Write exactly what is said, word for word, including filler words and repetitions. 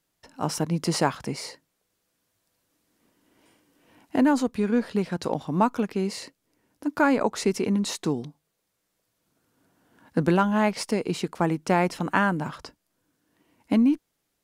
als dat niet te zacht is. En als op je rug liggen te ongemakkelijk is, dan kan je ook zitten in een stoel. Het belangrijkste is je kwaliteit van aandacht en niet